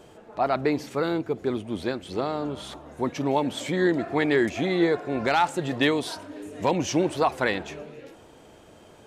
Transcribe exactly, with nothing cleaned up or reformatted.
Parabéns, Franca, pelos duzentos anos. Continuamos firme, com energia, com graça de Deus. Vamos juntos à frente.